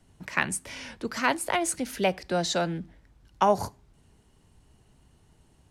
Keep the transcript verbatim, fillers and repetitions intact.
kannst. Du kannst als Reflektor schon auch